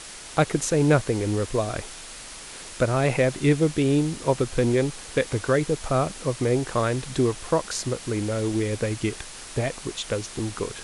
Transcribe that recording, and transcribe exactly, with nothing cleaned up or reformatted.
I could say nothing in reply, but I have ever been of opinion that the greater part of mankind do approximately know where they get that which does them good.